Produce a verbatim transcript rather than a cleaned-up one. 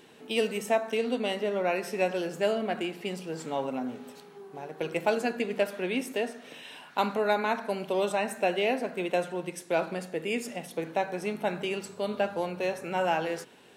I el dissabte i el diumenge l'horari serà de les deu del matí fins les nou de la nit. Pel que fa a les activitats previstes, han programat, com tots els anys, tallers, activitats lúdics per als més petits, espectacles infantils, contacontes, nadales.